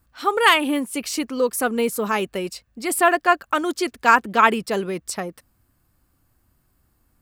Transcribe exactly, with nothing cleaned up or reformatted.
हमरा एहन शिक्षित लोकसभ नहि सोहाइत अछि जे सड़कक अनुचित कात गाड़ी चलबैत छथि।